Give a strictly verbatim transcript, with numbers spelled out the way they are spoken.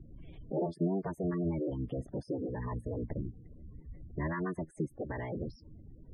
Ellos nunca se imaginarían que es posible bajarse del tren. Nada más existe para ellos.